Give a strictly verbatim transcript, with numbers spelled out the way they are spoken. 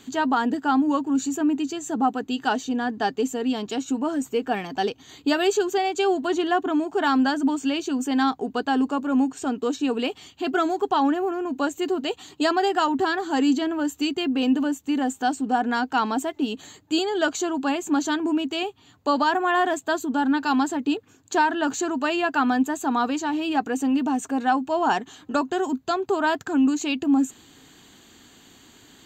च्या बांधकाम व कृषी समितीचे सभापती काशीनाथ दातेसर यांच्या शुभ हस्ते करण्यात आले। यावेळी शिवसेनेचे उपजिल्हा प्रमुख रामदास भोसले, शिवसेना उपतालुका प्रमुख संतोष येवले हे प्रमुख पाहुणे म्हणून उपस्थित होते। यामध्ये गावठाण हरिजन वस्ती ते बेंद वस्ती रस्ता सुधारणा कामासाठी तीन लक्ष रुपये, स्मशानभूमी ते पवारमाळा रस्ता सुधारणा कामासाठी चार लक्ष रुपये या कामांचा समावेश आहे। या प्रसंगी भास्करराव पवार, डॉक्टर उत्तम थोरात, खंडूशेठ मस